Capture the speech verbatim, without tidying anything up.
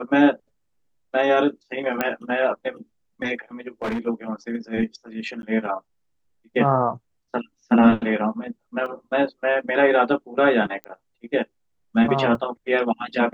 तो मैं मैं यार सही में मैं मैं अपने मेरे घर में जो बड़े लोग हैं उनसे भी सजेशन ले रहा हूँ। ठीक है। हाँ। सल- सलाह ले रहा हूँ मैं मैं मैं मैं मेरा इरादा पूरा है जाने का। ठीक है। मैं भी हाँ। चाहता हूँ कि यार वहां जा